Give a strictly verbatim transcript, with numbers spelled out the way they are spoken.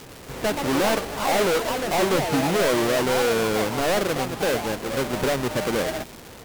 espectacular a lo, a lo Signori, a lo Navarro Montes, recuperando esa pelota.